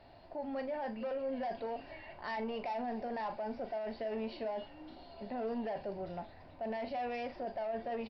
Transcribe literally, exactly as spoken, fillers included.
खूप म्हणजे हतबल होऊन जातो आणि काय म्हणतो ना आपण स्वतःवरचा विश्वास ढळून जातो पूर्ण. पण अशा वेळेस स्वतःवरचा